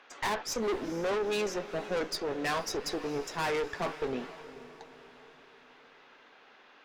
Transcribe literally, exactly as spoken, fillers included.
Absolutely no reason for her to announce it to the entire company.